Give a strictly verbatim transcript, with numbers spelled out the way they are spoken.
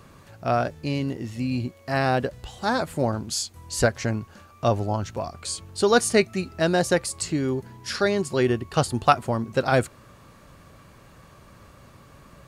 uh, in the Add Platforms section of Launchbox. So let's take the M S X two translated custom platform that I've